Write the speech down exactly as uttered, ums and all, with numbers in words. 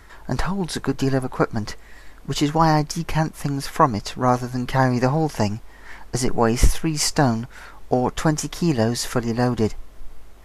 and holds a good deal of equipment, which is why I decant things from it rather than carry the whole thing, as it weighs three stone, or twenty kilos fully loaded.